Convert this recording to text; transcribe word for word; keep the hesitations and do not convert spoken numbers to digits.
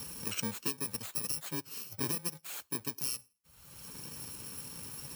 Wreszcie w tego w restauracji Robert spotyka